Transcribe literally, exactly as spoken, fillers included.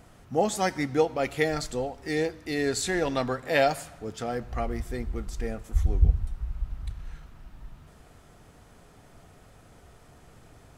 Most likely built by Canstel. It is serial number F, which I probably think would stand for Flugel.